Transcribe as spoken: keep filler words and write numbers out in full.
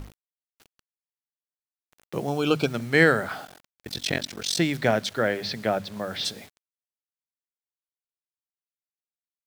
But when we look in the mirror, it's a chance to receive God's grace and God's mercy.